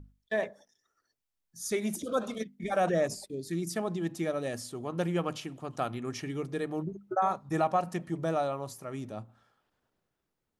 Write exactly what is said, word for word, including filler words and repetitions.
Cioè, se iniziamo a dimenticare adesso, se iniziamo a dimenticare adesso, quando arriviamo a cinquanta anni non ci ricorderemo nulla della parte più bella della nostra vita.